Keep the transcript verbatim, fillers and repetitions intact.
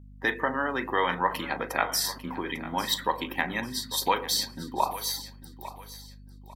They primarily grow in rocky habitats, including moist rocky canyons, slopes, and bluffs.